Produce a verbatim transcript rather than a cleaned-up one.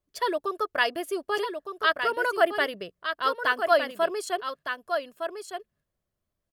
ଲୋକଙ୍କ ପ୍ରାଇଭେସି ଉପରେ ଲୋକଙ୍କ ଆକ୍ରମଣ କରିପାରିବେ ଆଉ ତାଙ୍କ ଇନଫର୍ମେସନ୍ ଆଉ ତାଙ୍କ ଇନଫର୍ମେସନ୍